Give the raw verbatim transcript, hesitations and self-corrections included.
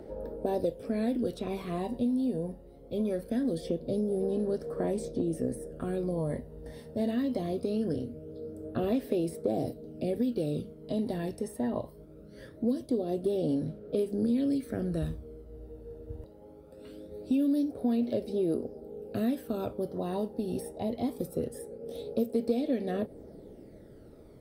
by the pride which I have in you, in your fellowship and union with Christ Jesus, our Lord, that I die daily. I face death every day and die to self. What do I gain if merely from the human point of view I fought with wild beasts at Ephesus? If the dead are not